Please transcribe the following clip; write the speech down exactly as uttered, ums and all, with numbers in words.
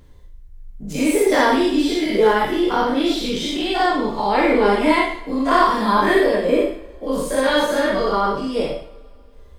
जिस चाल्ली किश विद्यार्थी अपने शिक्षकें दा मखौल डोआरियै उं'दा अनादर करदे न, ओह् सरासर बगावती ऐ।